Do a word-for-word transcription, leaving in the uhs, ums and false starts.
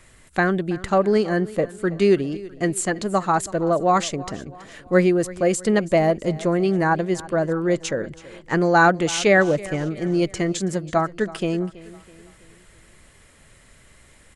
found to be totally unfit for duty, and sent to the hospital at Washington, where he was placed in a bed adjoining that of his brother Richard, and allowed to share with him in the attentions of Doctor King